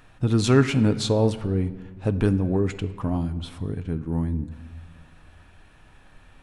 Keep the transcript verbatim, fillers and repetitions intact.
The desertion at Salisbury had been the worst of crimes, for it had ruined